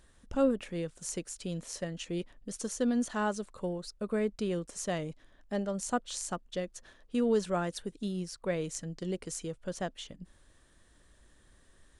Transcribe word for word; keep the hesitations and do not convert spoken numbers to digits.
Poetry of the sixteenth century, Mister Symonds has, of course, a great deal to say, and on such subjects he always writes with ease, grace, and delicacy of perception.